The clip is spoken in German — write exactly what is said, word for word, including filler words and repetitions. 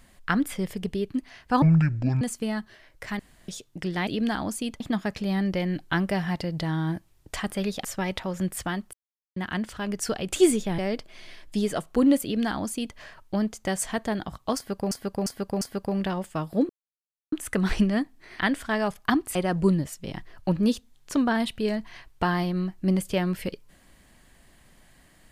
Amtshilfe gebeten. Warum die Bundeswehr keine Gleitebene aussieht, ich noch erklären, denn Anke hatte da tatsächlich zwanzig zwanzig eine Anfrage zur I T-Sicherheit, wie es auf Bundesebene aussieht. Und das hat dann auch Auswirkungen, Auswirkungen, Auswirkungen darauf, warum Amtsgemeinde Anfrage auf Amts der Bundeswehr und nicht zum Beispiel beim Ministerium für